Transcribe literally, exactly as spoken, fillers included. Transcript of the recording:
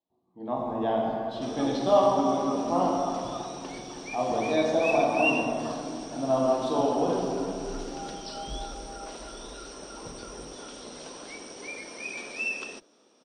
You know, and yeah, she finished up, we went to the front. I was like, yeah, set up my appointment. And then I was like, so what is it?